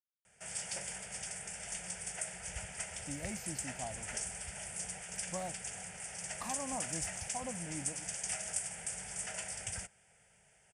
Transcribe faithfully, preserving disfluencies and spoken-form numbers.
the A C C title game. But I don't know, there's part of me that